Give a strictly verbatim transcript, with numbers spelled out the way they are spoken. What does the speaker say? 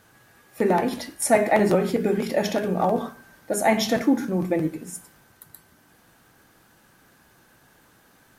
Vielleicht zeigt eine solche Berichterstattung auch, dass ein Statut notwendig ist.